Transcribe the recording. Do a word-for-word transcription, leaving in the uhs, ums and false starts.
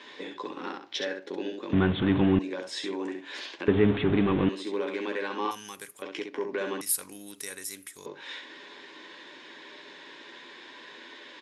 ecco, accetto comunque un mezzo di comunicazione. Ad esempio prima quando si voleva chiamare la mamma per qualche problema di salute, ad esempio